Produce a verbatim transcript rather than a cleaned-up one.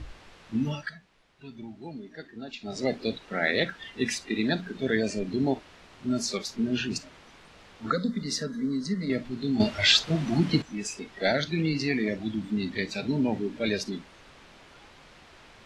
Ну а как по-другому и как иначе назвать тот проект, эксперимент, который я задумал над собственной жизнью? В году пятьдесят две недели я подумал, а что будет, если каждую неделю я буду внедрять одну новую полезную